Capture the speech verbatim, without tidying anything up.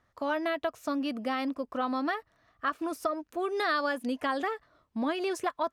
कर्नाटक सङ्गीत गायनको क्रममा आफ्नो सम्पूर्ण आवाज निकाल्दा मैले उसलाई